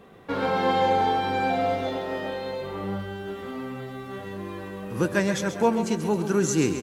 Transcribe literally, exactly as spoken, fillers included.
Вы, конечно, помните двух друзей.